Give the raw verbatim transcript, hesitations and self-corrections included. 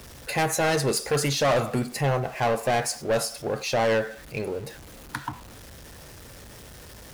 Cat's Eyes was Percy Shaw of Boothtown, Halifax, West Warwickshire, England.